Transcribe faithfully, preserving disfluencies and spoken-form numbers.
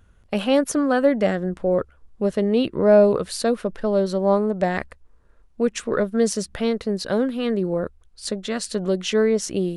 A handsome leather davenport, with a neat row of sofa pillows along the back, which were of Missus Panton's own handiwork, suggested luxurious ease.